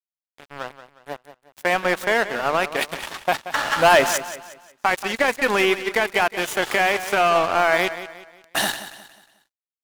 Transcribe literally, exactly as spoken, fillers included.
Family affair here. I like it. Nice. All right, so you guys can leave. You guys got this, okay? So, all right.